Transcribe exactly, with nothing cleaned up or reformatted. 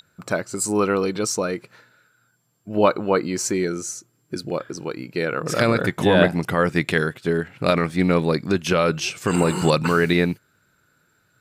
text. It's literally just like what what you see is is what is what you get, or whatever. It's kind of like the Cormac yeah. McCarthy character. I don't know if you know, like the judge from like Blood Meridian.